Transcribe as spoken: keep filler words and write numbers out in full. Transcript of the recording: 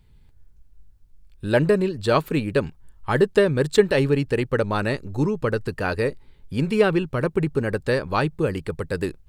லண்டனில் ஜாஃப்ரியிடம் அடுத்த merchant Ivory திரைப்படமான குரு படத்துக்காக இந்தியாவில் படப்பிடிப்பு நடத்த வாய்ப்பு அளிக்கப்பட்டது.